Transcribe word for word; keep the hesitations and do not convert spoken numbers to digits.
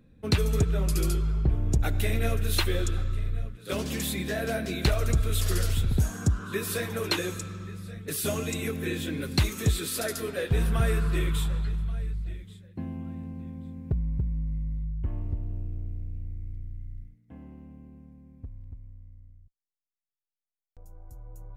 Don't do it, don't do it. I can't help this feeling. Don't you see that I need all the prescriptions? This ain't no living. It's only a vision, a deep vicious cycle that is my addiction.